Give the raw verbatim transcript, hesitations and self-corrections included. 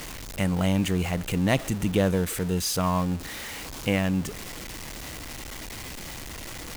and Landry had connected together for this song. And